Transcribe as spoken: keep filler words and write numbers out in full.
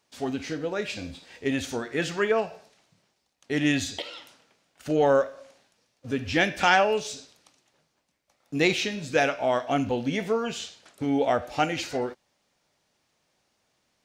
for the tribulations. It is for Israel. It is for the Gentiles, nations that are unbelievers who are punished for